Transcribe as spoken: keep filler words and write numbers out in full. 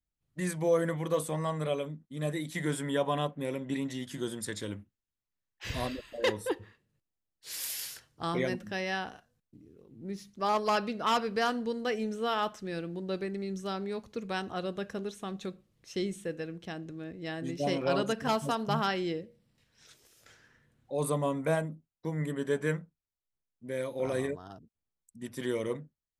Biz bu oyunu burada sonlandıralım. Yine de iki gözümü yabana atmayalım. Birinci iki gözüm seçelim. Ahmet Kaya olsun. Ahmet Kıyamam. Kaya müs- vallahi bil- abi ben bunda imza atmıyorum. Bunda benim imzam yoktur. Ben arada kalırsam çok şey hissederim kendimi. Yani şey Vicdanı arada rahatsız kalsam etmesin. daha iyi. O zaman ben kum gibi dedim ve Tamam olayı abi. bitiriyorum.